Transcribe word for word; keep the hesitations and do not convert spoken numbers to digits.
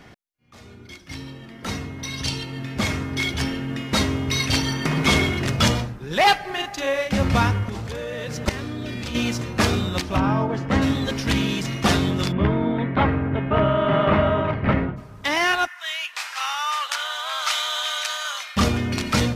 Let me tell you about the birds and the bees and the flowers and the trees and the moon up above and a thing called love.